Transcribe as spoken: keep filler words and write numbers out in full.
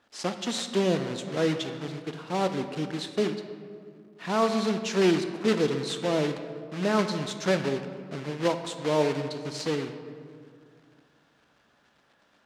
Such a storm was raging that he could hardly keep his feet. Houses and trees quivered and swayed, mountains trembled, and the rocks rolled into the sea.